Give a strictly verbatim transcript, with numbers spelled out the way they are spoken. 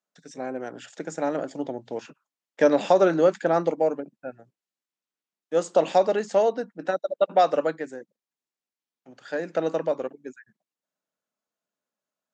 في كأس العالم يعني، شُفت كأس العالم ألفين وتمنتاشر كان الحضري اللي واقف كان عنده أربعة وأربعين سَنة. يا اسطى الحضري صادت بتاع تلات، أربع ضربات جزاء. أنت متخيّل تلات، أربع ضربات جزاء.